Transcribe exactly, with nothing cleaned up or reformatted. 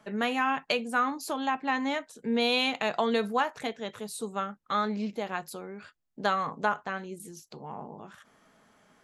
meilleur exemple sur la planète, mais euh, on le voit très, très, très souvent en littérature, dans, dans, dans les histoires.